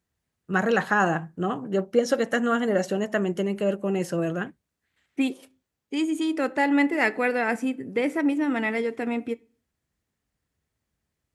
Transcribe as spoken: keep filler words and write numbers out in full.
más relajada, ¿no? Yo pienso que estas nuevas generaciones también tienen que ver con eso, ¿verdad? Sí, sí, sí, sí, totalmente de acuerdo. Así, de esa misma manera yo también pienso.